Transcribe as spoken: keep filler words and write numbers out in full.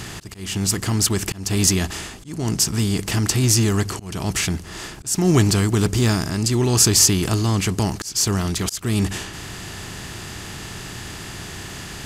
applications that comes with Camtasia, you want the Camtasia Recorder option. A small window will appear and you will also see a larger box surround your screen.